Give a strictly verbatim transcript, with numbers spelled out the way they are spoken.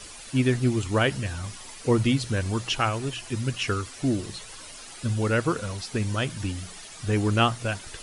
Either he was right now, or these men were childish, immature fools, and whatever else they might be, they were not that.